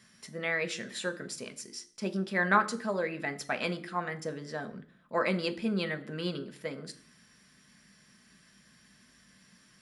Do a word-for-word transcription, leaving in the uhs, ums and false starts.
to the narration of circumstances, taking care not to color events by any comment of his own, or any opinion of the meaning of things.